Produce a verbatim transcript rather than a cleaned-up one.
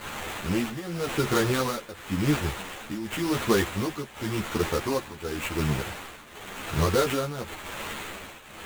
неизменно сохраняла оптимизм и учила своих внуков ценить красоту окружающего мира. Но даже она